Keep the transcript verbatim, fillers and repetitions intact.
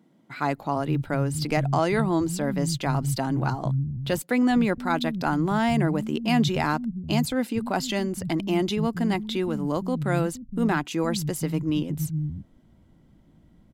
High-quality pros to get all your home service jobs done well. Just bring them your project online or with the Angie app, answer a few questions, and Angie will connect you with local pros who match your specific needs.